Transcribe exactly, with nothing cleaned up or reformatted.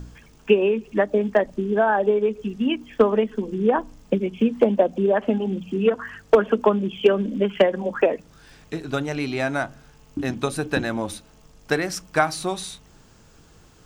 que es la tentativa de decidir sobre su vida, es decir, tentativa de feminicidio por su condición de ser mujer. Eh, doña Liliana, entonces tenemos tres casos